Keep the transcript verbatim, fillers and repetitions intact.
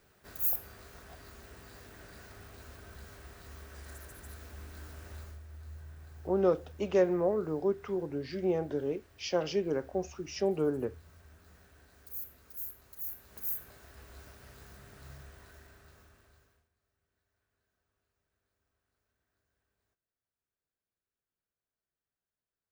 On note également le retour de Julien Dray, chargé de la construction de l'.